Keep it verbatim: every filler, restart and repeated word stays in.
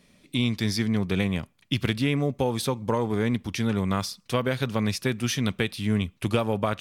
и интензивни отделения. И преди е имало по-висок брой обявени починали у нас. Това бяха дванайсет души на пети юни. Тогава обаче